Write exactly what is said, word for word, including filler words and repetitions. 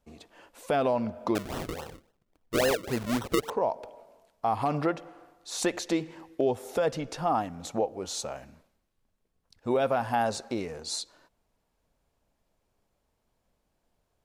fell on good soil, where it produced a crop, a hundred, sixty, or thirty times what was sown. Whoever has ears,